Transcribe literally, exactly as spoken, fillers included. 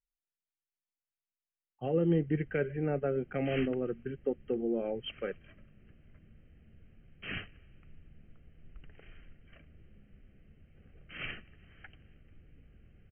Ал эми бир корзинадагы командалар бир топто боло алышпайт.